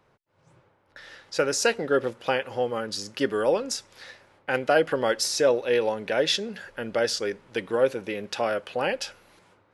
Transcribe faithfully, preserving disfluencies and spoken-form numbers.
So the second group of plant hormones is gibberellins, and they promote cell elongation and basically the growth of the entire plant.